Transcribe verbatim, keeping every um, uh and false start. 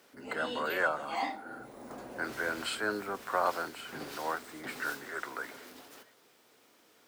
Cambriano, and Vicenza province in northeastern Italy.